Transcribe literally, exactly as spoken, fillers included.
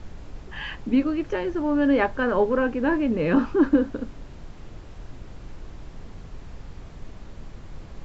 미국 입장에서 보면은 약간 억울하기도 하겠네요.